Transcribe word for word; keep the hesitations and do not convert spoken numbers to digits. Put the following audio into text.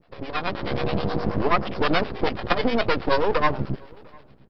Watch the next exciting episode of